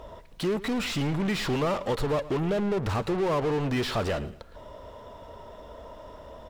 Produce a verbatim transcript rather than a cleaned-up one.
কেউ কেউ শিংগুলি সোনা অথবা অন্যান্য ধাতব আবরণ দিয়ে সাজান।